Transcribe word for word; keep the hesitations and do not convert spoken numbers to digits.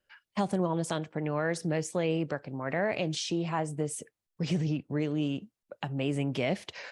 health and wellness entrepreneurs, mostly brick and mortar. And she has this really, really amazing gift